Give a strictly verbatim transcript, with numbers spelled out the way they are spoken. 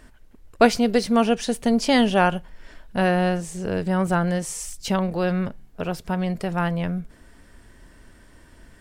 Właśnie być może przez ten ciężar związany z ciągłym rozpamiętywaniem.